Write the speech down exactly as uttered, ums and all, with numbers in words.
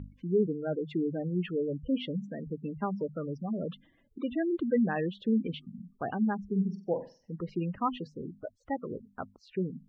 Yielding rather to his unusual impatience than taking counsel from his knowledge, he determined to bring matters to an issue by unmasking his force and proceeding cautiously but steadily up the stream.